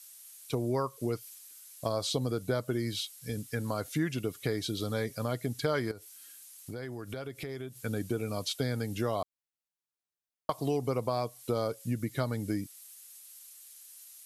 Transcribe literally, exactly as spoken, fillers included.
to work with uh, some of the deputies in, in my fugitive cases, and they and I can tell you, they were dedicated and they did an outstanding job. Talk a little bit about uh, you becoming the